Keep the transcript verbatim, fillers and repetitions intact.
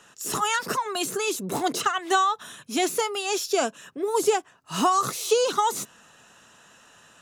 Co jako myslíš, Bončando, že se mi ještě může horšího